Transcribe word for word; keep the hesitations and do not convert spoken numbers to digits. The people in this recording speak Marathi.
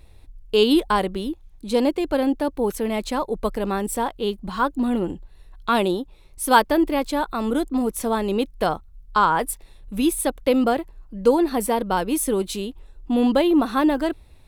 एईआरबी जनतेपर्यंत पोचण्याच्या उपक्रमांचा एक भाग म्हणून आणि स्वातंत्र्याच्या अमृत महोत्सवानिमित्त आज वीस सप्टेंबर दोन हजार बावीस रोजी मुंबई महानगर